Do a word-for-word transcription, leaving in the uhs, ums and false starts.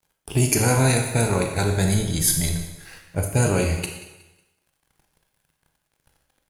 Pli gravaj aferoj alvenigis min, aferoj